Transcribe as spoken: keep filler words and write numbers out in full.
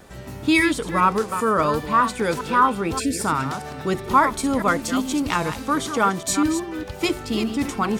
Here's Robert Furrow, pastor of Calvary Tucson, with part two of our teaching out of First John two, fifteen through twenty-four.